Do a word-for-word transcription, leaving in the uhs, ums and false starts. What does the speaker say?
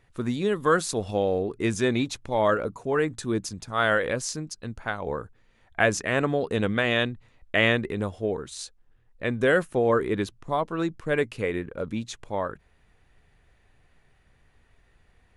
For the universal whole is in each part according to its entire essence and power, as animal in a man and in a horse, and therefore it is properly predicated of each part.